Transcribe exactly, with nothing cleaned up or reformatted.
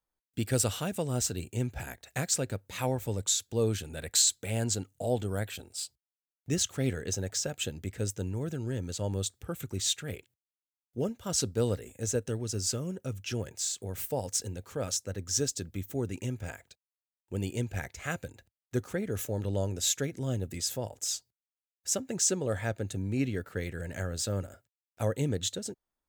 Because a high-velocity impact acts like a powerful explosion that expands in all directions. This crater is an exception because the northern rim is almost perfectly straight. One possibility is that there was a zone of joints or faults in the crust that existed before the impact. When the impact happened, the crater formed along the straight line of these faults. Something similar happened to Meteor Crater in Arizona. Our image doesn't